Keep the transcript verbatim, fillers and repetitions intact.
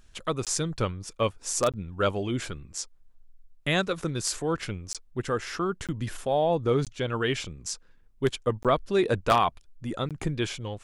which are the symptoms of sudden revolutions, and of the misfortunes which are sure to befall those generations which abruptly adopt the unconditional